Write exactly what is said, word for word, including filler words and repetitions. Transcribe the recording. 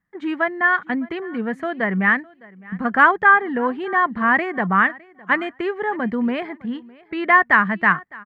જીવનના અંતિમ દિવસો દરમિયાન ભગાવતાર લોહીના ભારે દબાણ અને તીવ્ર મધુમેહથી પીડાતા હતા.